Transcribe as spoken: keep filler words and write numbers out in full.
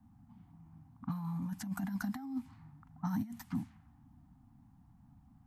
uh, macam kadang-kadang uh, ya tu